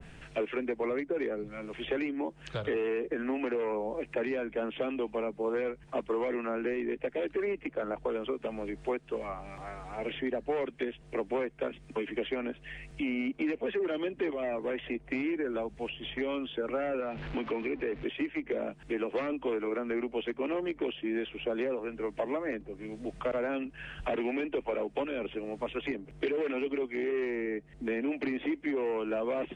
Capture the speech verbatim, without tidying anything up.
al Frente por la Victoria, al, al oficialismo, claro. eh, el número estaría alcanzando para poder aprobar una ley de estas características, en las cuales nosotros estamos dispuestos a, a recibir aportes, propuestas, modificaciones, y, y después seguramente va, va a existir la oposición cerrada, muy concreta y específica, de los bancos, de los grandes grupos económicos y de sus aliados dentro del Parlamento, que buscarán argumentos para oponerse, como pasa siempre. Pero bueno, yo creo que en un principio la base